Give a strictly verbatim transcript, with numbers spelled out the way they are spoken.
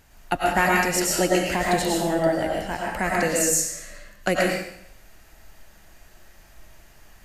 a practice, like, like practice homework or like practice, like,